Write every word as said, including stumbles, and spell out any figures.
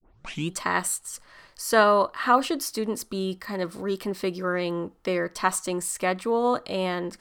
tests. So how should students be kind of reconfiguring their testing schedule and